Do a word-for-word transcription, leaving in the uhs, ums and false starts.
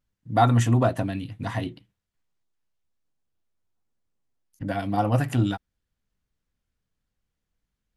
بعد ما شالوه بقى تمانية، ده حقيقي. ده معلوماتك.